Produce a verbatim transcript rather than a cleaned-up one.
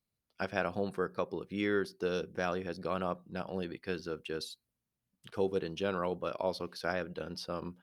I've had a home for a couple of years. The value has gone up not only because of just COVID in general, but also because I have done some